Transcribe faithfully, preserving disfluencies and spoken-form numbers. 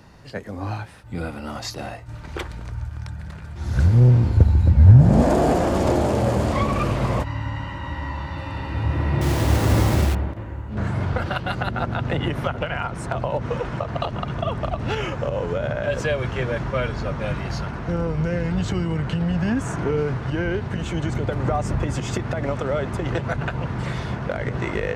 Is that your life? You have a nice day. You fucking asshole. Oh, man. That's how we keep our quotas up out here, son. Oh, man, you sure you want to give me this? Uh, yeah, pretty sure you just got that rascal piece of shit taken off the road to you. I can dig it.